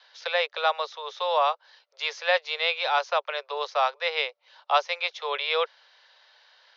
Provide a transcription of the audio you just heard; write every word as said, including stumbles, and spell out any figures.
उसलै इक्कला मसूस होआ जिसलै जिनेंगी अस अपने दोस्त आखदे हे असेंगी छोड़ियै ओह्